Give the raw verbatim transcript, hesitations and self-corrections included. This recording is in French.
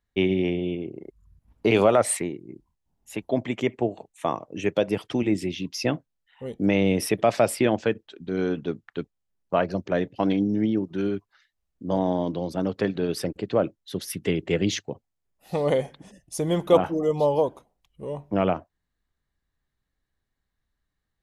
Et, et voilà, c'est, c'est compliqué pour, enfin, je vais pas dire tous les Égyptiens, Oui, mais c'est pas facile en fait de, de, de, par exemple, aller prendre une nuit ou deux ouais. dans, dans un hôtel de cinq étoiles, sauf si tu es riche, quoi. Ouais. C'est même cas Voilà. pour le Maroc. Tu vois. Voilà.